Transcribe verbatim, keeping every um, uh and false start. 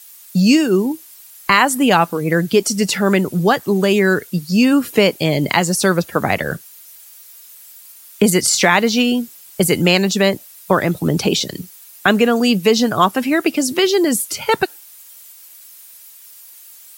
You, as the operator, get to determine what layer you fit in as a service provider. Is it strategy? Is it management or implementation? I'm going to leave vision off of here because vision is typically